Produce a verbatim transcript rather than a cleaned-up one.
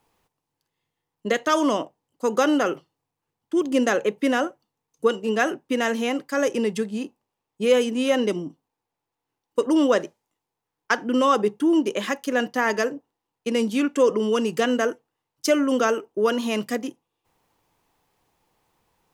nde tawno ko gandal tutgindal e pinal gonɗingal pinal hen kala ina jogii yiyande mum ko ɗum waɗi addunoɓe tuumde e hakkilantagal ina jilto ɗum woni gandal cellungal won hen kadi